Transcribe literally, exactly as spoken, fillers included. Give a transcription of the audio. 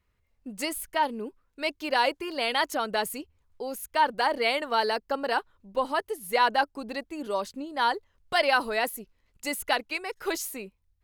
ਜਿਸ ਘਰ ਨੂੰ ਮੈਂ ਕਿਰਾਏ 'ਤੇ ਲੈਣਾ ਚਾਹੁੰਦਾ ਸੀ, ਉਸ ਘਰ ਦਾ ਰਹਿਣ ਵਾਲਾ ਕਮਰਾ ਬਹੁਤ ਜ਼ਿਆਦਾ ਕੁਦਰਤੀ ਰੌਸ਼ਨੀ ਨਾਲ ਭਰਿਆ ਹੋਇਆ ਸੀ, ਜਿਸ ਕਰਕੇ ਮੈਂ ਖੁਸ਼ ਸੀ।